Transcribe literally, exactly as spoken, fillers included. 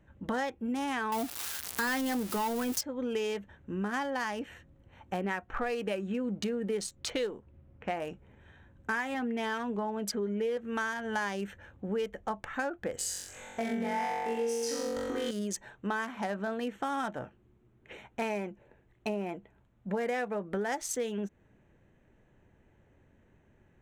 But now I am going to live my life, and I pray that you do this too. Okay? I am now going to live my life with a purpose, and that is to please my Heavenly Father. And and whatever blessings